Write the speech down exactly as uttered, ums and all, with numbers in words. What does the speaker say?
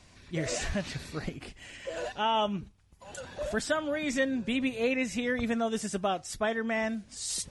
You're such a freak. Um, for some reason, B B eight is here, even though this is about Spider-Man.